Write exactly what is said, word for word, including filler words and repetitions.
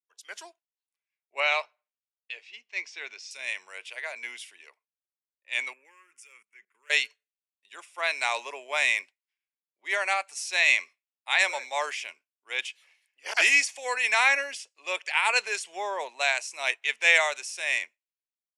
It's Mitchell? Well, if he thinks they're the same, Rich, I got news for you. In the words of the great, your friend now, Lil Wayne, we are not the same. I am a Martian, Rich. Yes. These forty-niners looked out of this world last night if they are the same.